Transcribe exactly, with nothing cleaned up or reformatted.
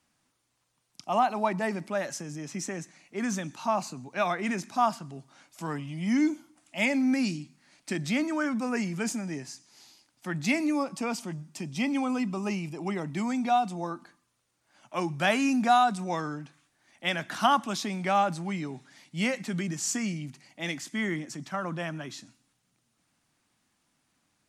I like the way David Platt says this. He says, it is impossible, or it is possible for you and me to genuinely believe, listen to this, for genuine to us for to genuinely believe that we are doing God's work, obeying God's word, and accomplishing God's will, yet to be deceived and experience eternal damnation.